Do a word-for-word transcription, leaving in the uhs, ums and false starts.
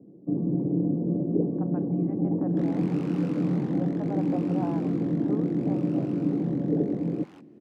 A partir d'aquest terreny, resta per aprendre art, cruz i el